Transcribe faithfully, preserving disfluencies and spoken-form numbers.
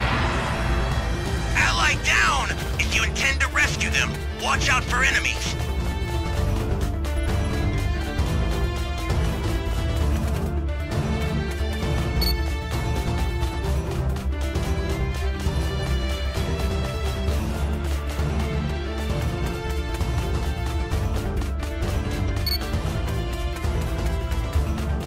Ally down! If you intend to rescue them, watch out for enemies.